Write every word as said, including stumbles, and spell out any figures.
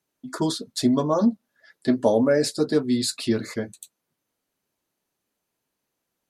Vicus Zimmermann, dem Baumeister der Wieskirche.